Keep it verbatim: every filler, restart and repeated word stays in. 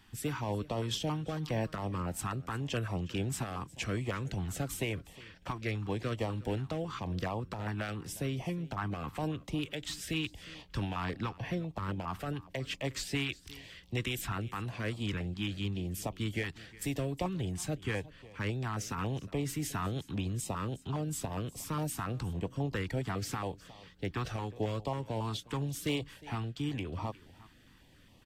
之後對相關嘅大麻產品進行檢查、取樣同測試，確認每個樣本都含有大量四氫大麻酚 T H C 同埋六氫大麻酚 H X C。呢啲產品喺二零二二年十二月至到今年七月喺亞省、卑詩省、緬省、安省、沙省同育空地區有售，亦都透過多個公司向醫療合